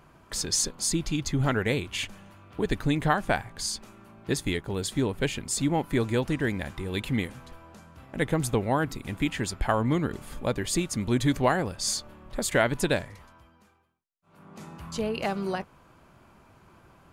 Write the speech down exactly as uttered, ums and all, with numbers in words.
Lexus C T two hundred H with a clean Carfax. This vehicle is fuel efficient, so you won't feel guilty during that daily commute. And it comes with a warranty and features a power moonroof, leather seats, and Bluetooth wireless. Test drive it today. J M Lex